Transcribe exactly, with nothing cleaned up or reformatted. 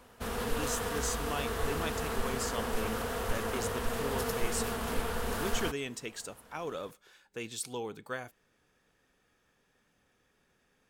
this this might they might take away something that is the core basic game. Witcher they didn't take stuff out of, they just lowered the graphics.